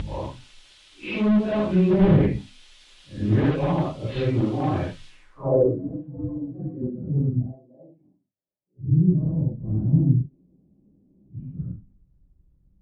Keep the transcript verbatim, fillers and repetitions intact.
Well, she went out and married, and never thought of taking a wife. Called